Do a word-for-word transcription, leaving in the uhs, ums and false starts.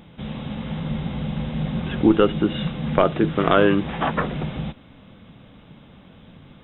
Es ist gut, dass das Fahrzeug von allen